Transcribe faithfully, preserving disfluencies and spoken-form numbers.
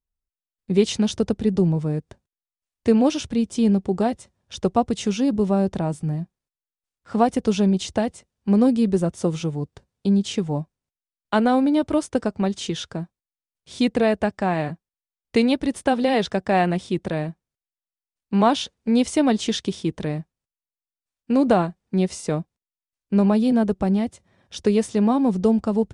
Вечно что-то придумывает. Ты можешь прийти и напугать, что папы чужие бывают разные. Хватит уже мечтать, многие без отцов живут, и ничего. Она у меня просто как мальчишка. Хитрая такая. Ты не представляешь, какая она хитрая. Маш, не все мальчишки хитрые. Ну да, не все. Но моей надо понять, что если мама в дом кого